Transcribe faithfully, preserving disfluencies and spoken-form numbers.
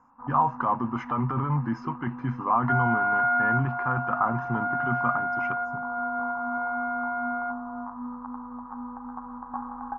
Die Aufgabe bestand darin, die subjektiv wahrgenommene Ähnlichkeit der einzelnen Begriffe einzuschätzen.